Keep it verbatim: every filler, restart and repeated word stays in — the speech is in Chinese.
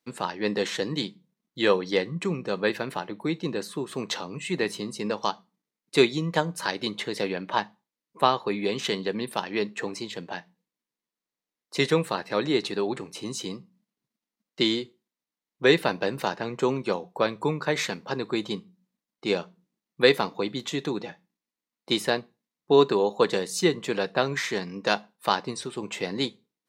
法院的审理有严重的违反法律规定的诉讼程序的情形的话，就应当裁定撤销原判，发回原审人民法院重新审判。其中法条列举的五种情形：第一，违反本法当中有关公开审判的规定；第二，违反回避制度的；第三，剥夺或者限制了当事人的法定诉讼权利；